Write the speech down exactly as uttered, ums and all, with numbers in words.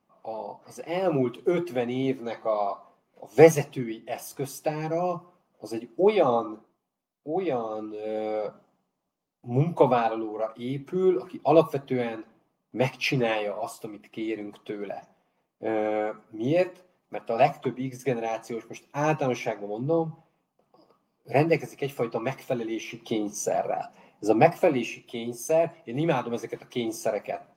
az elmúlt ötven évnek a, a vezetői eszköztára az egy olyan, olyan ö, munkavállalóra épül, aki alapvetően megcsinálja azt, amit kérünk tőle. Ö, miért? Mert a legtöbb X-generációs, most általánosságban mondom, rendelkezik egyfajta megfelelési kényszerrel. Ez a megfelelési kényszer, én imádom ezeket a kényszereket,